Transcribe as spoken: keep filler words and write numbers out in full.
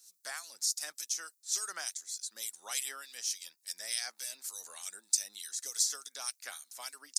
Balanced temperature, Serta mattresses made right here in Michigan, and they have been for over one hundred ten years. Go to Serta dot com. Find a retail